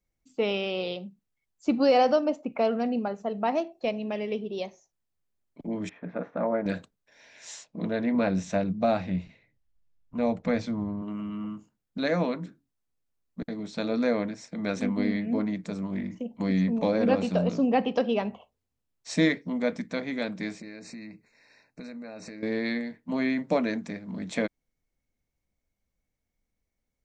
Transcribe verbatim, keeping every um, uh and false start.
Sí. Si pudieras domesticar un animal salvaje, ¿qué animal elegirías? Uy, esa está buena. Un animal salvaje. No, pues un león. Me gustan los leones, se me hacen muy Ujú. bonitos, muy, Sí, es muy como un gatito, poderosos, es un ¿no? gatito gigante. Sí, un gatito gigante así, así, pues se me hace de- muy imponente, muy chévere.